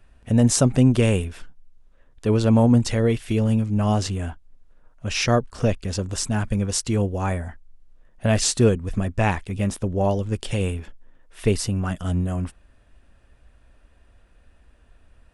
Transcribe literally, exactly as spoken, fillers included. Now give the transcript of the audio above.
And then something gave. There was a momentary feeling of nausea, a sharp click as of the snapping of a steel wire, and I stood with my back against the wall of the cave, facing my unknown